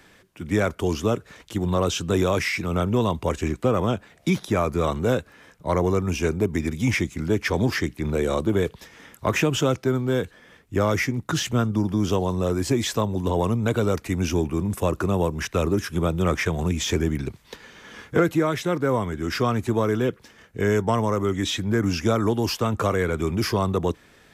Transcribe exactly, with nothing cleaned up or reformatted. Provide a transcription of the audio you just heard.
Diğer tozlar, ki bunlar aslında yağış için önemli olan parçacıklar, ama ilk yağdığı anda arabaların üzerinde belirgin şekilde çamur şeklinde yağdı ve akşam saatlerinde yağışın kısmen durduğu zamanlarda ise İstanbul'da havanın ne kadar temiz olduğunun farkına varmışlardır. Çünkü ben dün akşam onu hissedebildim. Evet, yağışlar devam ediyor. Şu an itibariyle Marmara bölgesinde rüzgar Lodos'tan Karayel'e döndü. Şu anda batı